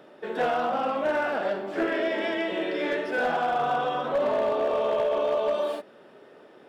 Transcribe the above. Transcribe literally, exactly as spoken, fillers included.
Down and drink it down.